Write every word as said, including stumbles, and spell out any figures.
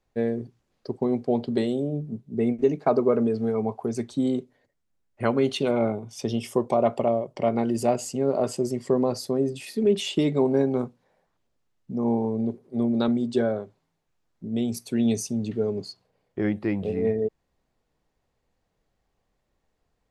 Tocou em um ponto bem, bem delicado agora mesmo. É uma coisa que realmente, a- se a gente for parar para analisar assim, a- essas informações dificilmente chegam, né, no, no, no- no- na mídia mainstream, assim, digamos. Eu entendi.